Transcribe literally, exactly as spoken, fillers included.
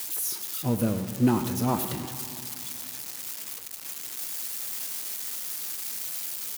although not as often.